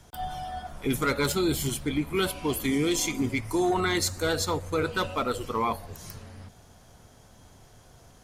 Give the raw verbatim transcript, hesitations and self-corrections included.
El fracaso de sus películas posteriores significó una escasa oferta para su trabajo.